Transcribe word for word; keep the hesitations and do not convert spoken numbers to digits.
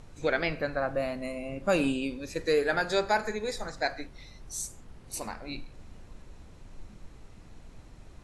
Sicuramente andrà bene. Poi siete, la maggior parte di voi sono esperti. S- Insomma, i-